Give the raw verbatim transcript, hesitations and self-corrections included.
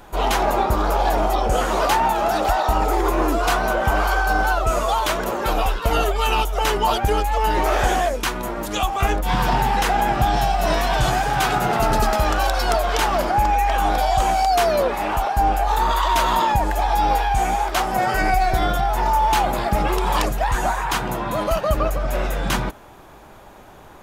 One, two, three! Let's go, baby!